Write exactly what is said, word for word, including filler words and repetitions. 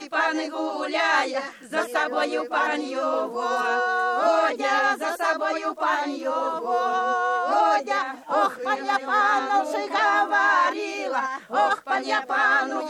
пан гуляє, за собою пан його водя, за собою пан його водя. Ох, пан я пану вже говорила, ох, пан я пану